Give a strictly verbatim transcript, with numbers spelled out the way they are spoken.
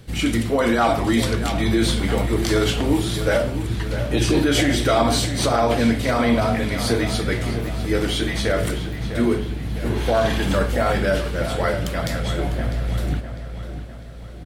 It should be pointed out the reason that we do this and we don't go to the other schools is that the school district is domiciled in the county, not in the city, so they can, the other cities have to do it. Farmington, North County, that, that's why the county has to do it.